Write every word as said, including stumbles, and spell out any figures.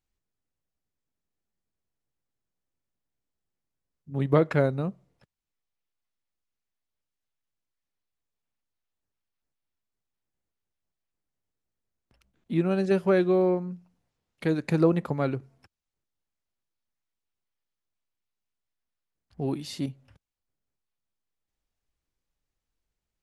Muy bacano. Y uno en ese juego, ¿qué, qué es lo único malo? Uy, sí.